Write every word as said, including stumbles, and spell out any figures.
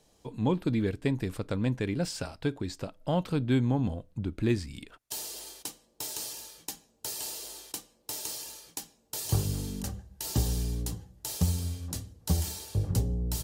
Molto divertente e fatalmente rilassato è questa Entre deux moments de plaisir.